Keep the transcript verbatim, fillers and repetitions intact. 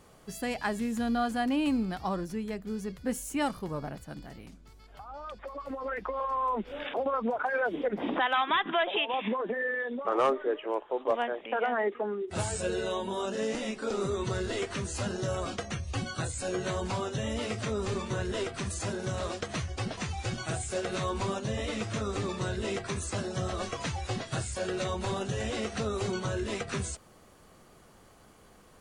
دوستای عزیز و نازنین، آرزوی یک روز بسیار خوب براتون داریم. سلام علیکم. عمرت بخیر است. سلامت باشید. سلامت باشید. سلام که شما خوب باشید. سلام علیکم. سلام علیکم. علیکم سلام. السلام علیکم. علیکم سلام. السلام علیکم. علیکم سلام. السلام علیکم. علیکم